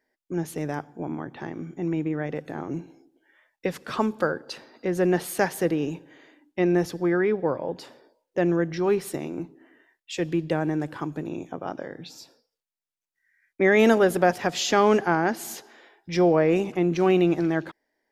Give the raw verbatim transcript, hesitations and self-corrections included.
I'm going to say that one more time and maybe write it down. If comfort is a necessity in this weary world, then rejoicing should be done in the company of others. Mary and Elizabeth have shown us joy in joining in their